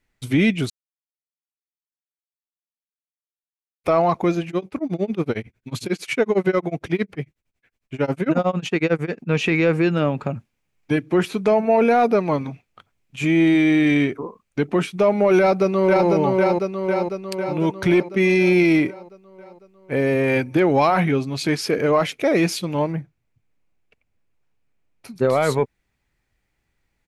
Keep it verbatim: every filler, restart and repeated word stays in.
vídeos, tá uma coisa de outro mundo, velho. Não sei se tu chegou a ver algum clipe. Já viu? Não, não cheguei a ver, não cheguei a ver não, cara. Depois tu dá uma olhada, mano. De. Depois tu dá uma olhada no. Olhada no, olhada no, olhada no, no clipe. É, The Warriors, não sei se. Eu acho que é esse o nome. Tu- Deu, ah, eu tu- vou,